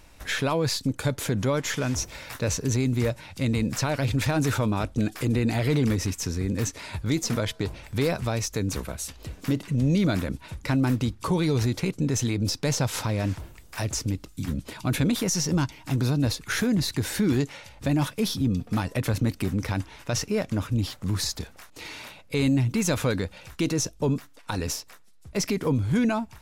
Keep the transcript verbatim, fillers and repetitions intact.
schlauesten Köpfe Deutschlands. Das sehen wir in den zahlreichen Fernsehformaten, in denen er regelmäßig zu sehen ist, wie zum Beispiel Wer weiß denn sowas? Mit niemandem kann man die Kuriositäten des Lebens besser feiern als mit ihm. Und für mich ist es immer ein besonders schönes Gefühl, wenn auch ich ihm mal etwas mitgeben kann, was er noch nicht wusste. In dieser Folge geht es um alles. Es geht um Hühner,